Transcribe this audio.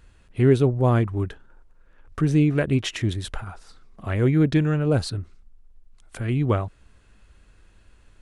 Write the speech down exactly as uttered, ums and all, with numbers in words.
Here is a wide wood. Prithee, let each choose his path. I owe you a dinner and a lesson. Fare ye well.